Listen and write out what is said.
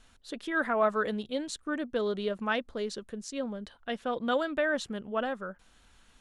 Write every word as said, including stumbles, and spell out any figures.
Secure, however, in the inscrutability of my place of concealment, I felt no embarrassment whatever.